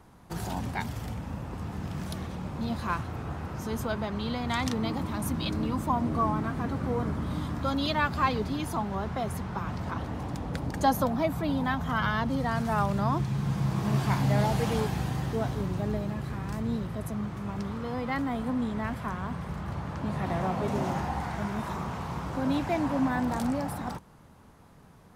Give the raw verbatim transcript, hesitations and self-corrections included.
ฟอร์มกันนี่ค่ะสวยๆแบบนี้เลยนะอยู่ในกระถางสิบเอ็ดนิ้วฟอร์มกอนะคะทุกคนตัวนี้ราคาอยู่ที่สองร้อยแปดสิบบาทค่ะจะส่งให้ฟรีนะคะที่ร้านเราเนาะนี่ค่ะเดี๋ยวเราไปดูตัวอื่นกันเลยนะคะนี่ก็จะประมาณนี้เลยด้านในก็มีนะคะนี่ค่ะเดี๋ยวเราไปดูตัวนี้ค่ะตัวนี้เป็นกุมารดำเรียกทรัพย์